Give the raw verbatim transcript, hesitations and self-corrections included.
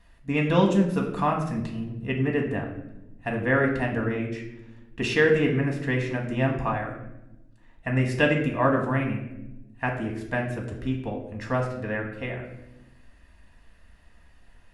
The indulgence of Constantine admitted them, at a very tender age, to share the administration of the empire, and they studied the art of reigning at the expense of the people entrusted to their care.